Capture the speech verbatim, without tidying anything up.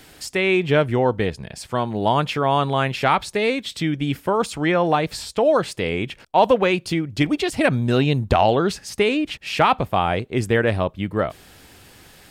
stage of your business, from launch your online shop stage to the first real life store stage, all the way to did we just hit a million dollars stage? Shopify is there to help you grow.